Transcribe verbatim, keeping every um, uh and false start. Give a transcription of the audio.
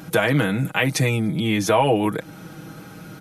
Damon, eighteen years old.